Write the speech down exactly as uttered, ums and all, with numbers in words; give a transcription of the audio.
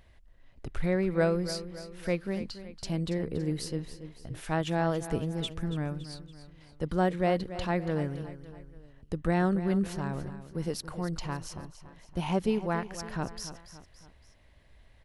The prairie rose, fragrant, tender, elusive, and fragile as the English primrose, the blood-red tiger lily, the brown windflower with its corn tassel, the heavy wax cups,